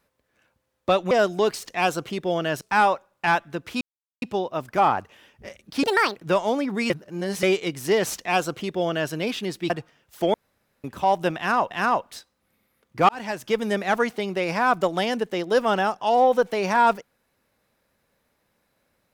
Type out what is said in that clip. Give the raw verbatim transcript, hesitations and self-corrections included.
But when looks as a people and as out at the people of God. Keep in mind, the only reason they exist as a people and as a nation is because God formed and called them out. out. God has given them everything they have, the land that they live on, all that they have